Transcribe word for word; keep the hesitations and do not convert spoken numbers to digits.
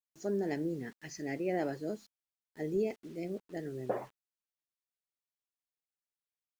La font de la mina a Sant Adrià de Besòs el dia deu de novembre.